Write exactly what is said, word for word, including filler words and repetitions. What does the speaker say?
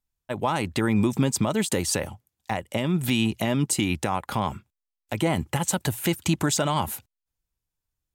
wide during Movement's Mother's Day sale at M V M T dot com. Again, that's up to fifty percent off.